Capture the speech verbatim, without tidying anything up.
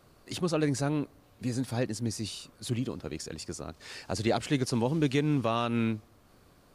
Ich muss allerdings sagen, wir sind verhältnismäßig solide unterwegs, ehrlich gesagt. Also die Abschläge zum Wochenbeginn waren